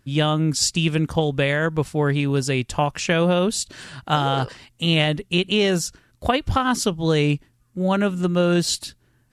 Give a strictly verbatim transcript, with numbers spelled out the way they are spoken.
young Stephen Colbert before he was a talk show host. Uh, and it is quite possibly one of the most